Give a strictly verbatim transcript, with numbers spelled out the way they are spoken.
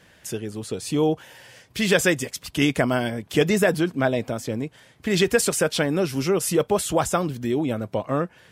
ces réseaux sociaux. Puis j'essaie d'y expliquer comment qu'il y a des adultes mal intentionnés. Puis j'étais sur cette chaîne-là, je vous jure, s'il y a pas soixante vidéos, il y en a pas un